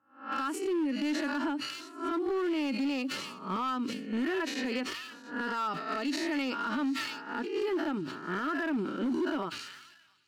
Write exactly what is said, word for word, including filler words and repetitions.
अस्मिन् निर्देशकः सम्पूर्णे दिने आम् निरलक्षयत्। तदा परीक्षणे अहम् अत्यन्तम् आदरम् अनुभूतवान्।